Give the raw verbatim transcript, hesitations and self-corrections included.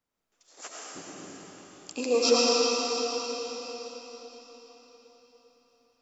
илюша